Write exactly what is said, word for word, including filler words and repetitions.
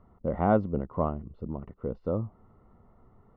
"There has been a crime," said Monte Cristo.